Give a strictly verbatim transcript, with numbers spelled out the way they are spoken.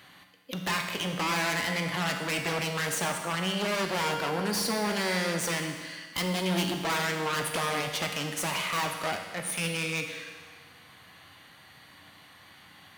back in Byron, and then kind of like rebuilding myself, going to yoga, going to saunas, and, and then you get your Byron Life Diary check-in, because I have got a few new